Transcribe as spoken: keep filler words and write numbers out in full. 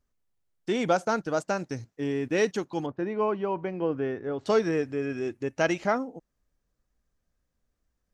Sí, bastante, bastante. Eh, de hecho, como te digo, yo vengo de, o soy de, de, de- de Tarija,